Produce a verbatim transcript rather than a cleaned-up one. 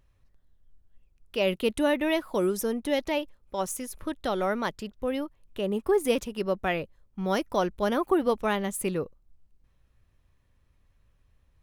কেৰ্কেটুৱাৰ দৰে সৰু জন্তু এটাই পঁচিছ ফুট তলৰ মাটিত পৰিও কেনেকৈ জীয়াই থাকিব পাৰে মই কল্পনাও কৰিব পৰা নাছিলোঁ।